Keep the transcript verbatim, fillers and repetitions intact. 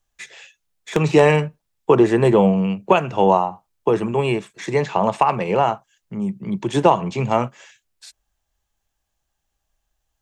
生鲜或者是那种罐头啊，或者什么东西时间长了发霉了，你你不知道，你经常